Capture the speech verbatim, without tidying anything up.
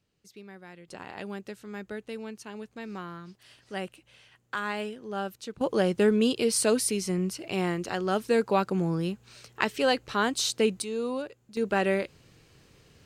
Be my ride or die. I went there for my birthday one time with my mom. Like, I love Chipotle. Their meat is so seasoned, and I love their guacamole. I feel like Punch, they do do better